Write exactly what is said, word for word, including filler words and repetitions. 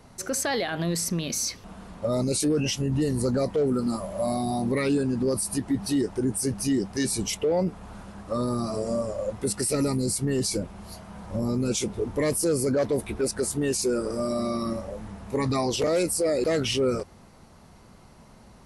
смесь. На сегодняшний день заготовлено в районе двадцати пяти — тридцати тысяч тонн пескосоляной смеси. Значит, процесс заготовки пескосмеси продолжается. Также